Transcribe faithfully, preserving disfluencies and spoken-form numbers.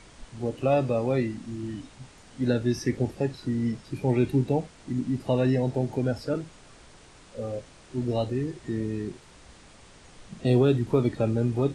Donc là, bah ouais, il, il, il avait ses contrats qui, qui changeaient tout le temps. Il, il travaillait en tant que commercial, euh, au gradé, et, et ouais, du coup, avec la même boîte,